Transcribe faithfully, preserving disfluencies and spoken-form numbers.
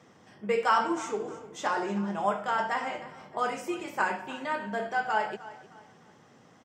बेकाबू शो शालीन भनोट का आता है और इसी के साथ टीना दत्ता का